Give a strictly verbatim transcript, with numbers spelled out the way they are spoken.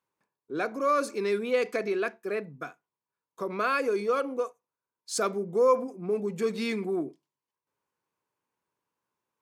Lagros ina wiye kadi Lac Redba ko maayo yongo sabu goobu mo ngu jogi ngu.